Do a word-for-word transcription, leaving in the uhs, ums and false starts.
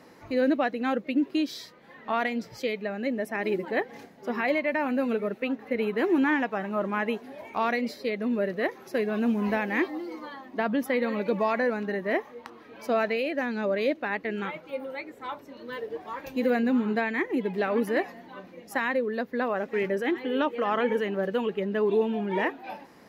இது வந்து பார்த்தீங்கன்னா ஒரு பிங்கிஷ் ஆரஞ்ச் ஷேடில் வந்து இந்த சாரீ இருக்குது. ஸோ ஹைலைட்டடாக வந்து உங்களுக்கு ஒரு பிங்க் தெரியுது. முந்தானை பாருங்கள் ஒரு மாதிரி ஆரஞ்ச் ஷேடும் வருது. ஸோ இது வந்து முந்தானை, டபுள் சைடு உங்களுக்கு பார்டர் வந்துடுது. ஸோ அதே தாங்க, ஒரே பேட்டர்ன் தான். இது வந்து முந்தானை, இது பிளவுஸு. சாரீ உள்ள ஃபுல்லாக வரக்கூடிய டிசைன், ஃபுல்லாக ஃப்ளாரல் டிசைன் வருது. உங்களுக்கு எந்த உருவமும் இல்லை.